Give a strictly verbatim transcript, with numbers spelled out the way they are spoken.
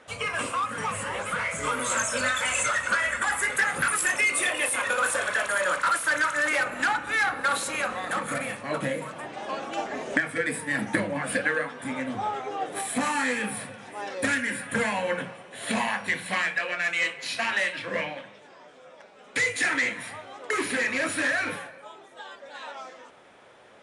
Okay. Now for this now, don't want to say the wrong thing, you know. Five Dennis Brown, forty-five, that one on the challenge round. Benjamin, defend yourself.